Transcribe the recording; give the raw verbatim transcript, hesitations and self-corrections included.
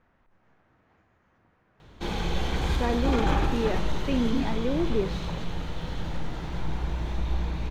Салют, Сбер, ты меня любишь?